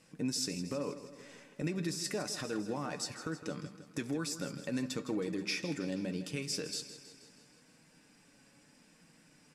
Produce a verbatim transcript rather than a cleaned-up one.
in the same boat, and they would discuss how their wives had hurt them, divorced them, and then took away their children in many cases.